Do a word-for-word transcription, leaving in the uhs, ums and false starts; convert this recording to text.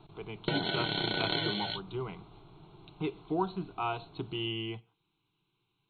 but it keeps us invested in what we're doing. It forces us to be